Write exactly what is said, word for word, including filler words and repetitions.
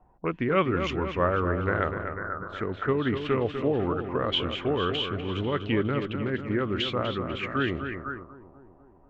But the others were firing now, so Cody fell forward across his horse and was lucky enough to make the other side of the stream.